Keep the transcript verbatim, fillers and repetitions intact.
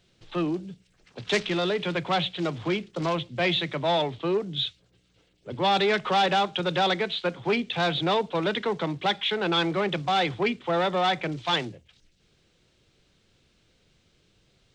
food, particularly to the question of wheat, the most basic of all foods, LaGuardia cried out to the delegates that wheat has no political complexion and I'm going to buy wheat wherever I can find it.